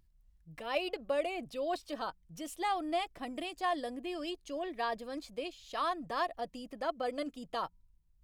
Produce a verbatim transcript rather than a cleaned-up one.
Guide बड़े जोश च हा जिसलै उ'न्नै खंडरें चा लंघदे होई चोल राजवंश दे शानदार अतीत दा बर्णन कीता।